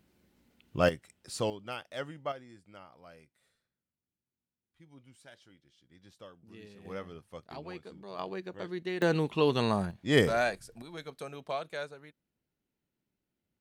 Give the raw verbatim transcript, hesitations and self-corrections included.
Like, so not everybody is not like, people do saturate this shit. They just start releasing yeah. whatever the fuck they I want wake up, to. bro. I wake up right. every day to a new clothing line. Yeah. Facts. We wake up to a new podcast every day.